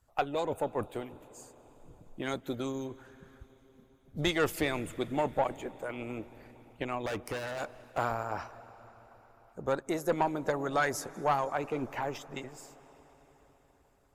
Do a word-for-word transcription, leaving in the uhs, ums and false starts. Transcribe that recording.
a lot of opportunities, you know, to do bigger films with more budget and, you know, like, uh, uh, but it's the moment I realize, wow, I can cash this